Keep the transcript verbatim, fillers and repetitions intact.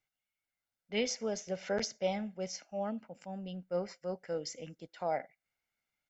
This was the first band with Horn performing both vocals and guitar.